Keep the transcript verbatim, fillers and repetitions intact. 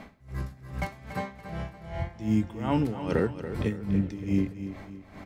The groundwater in the